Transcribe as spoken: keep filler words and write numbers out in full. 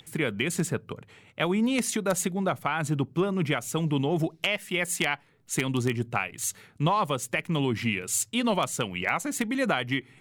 desse setor. É o início da segunda fase do plano de ação do novo F S A, sendo os editais Novas Tecnologias, Inovação e Acessibilidade